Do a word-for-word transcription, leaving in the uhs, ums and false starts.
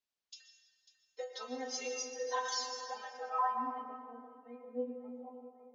De tongersdeitenachts begon it te reinen en der foel in flink middei fan folge.